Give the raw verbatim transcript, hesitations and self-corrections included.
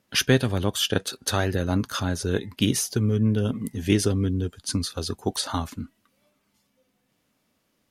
Später war Loxstedt Teil der Landkreise Geestemünde, Wesermünde beziehungsweise Cuxhaven.